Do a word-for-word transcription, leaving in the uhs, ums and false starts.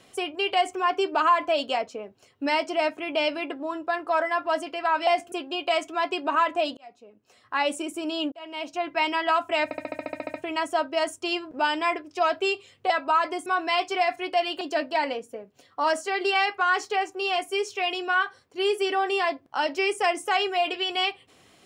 Sydney ટેસ્ટમાંથી બહાર થઈ ગયા છે। મેચ રેફરી ડેવિડ બૂન પણ કોરોના પોઝિટિવ આવ્યા સિડની ટેસ્ટમાંથી બહાર થઈ ગયા છે। આઈસીસીની ઇન્ટરનેશનલ પેનલ ઓફ રેફરીના સભ્ય સ્ટીવ બાર્નર્ડ ચોથી બાદ મેચ રેફરી તરીકે જગ્યા લેશે। ઓસ્ટ્રેલિયાએ પાંચ ટેસ્ટની એસી શ્રેણીમાં થ્રી ઝીરોની અજય સરસાઈ મેળવીને